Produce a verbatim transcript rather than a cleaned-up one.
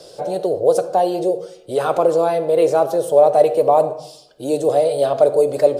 तो हो सकता है ये जो यहाँ पर जो है मेरे हिसाब से सोलह तारीख के बाद ये जो है यहाँ पर कोई विकल्प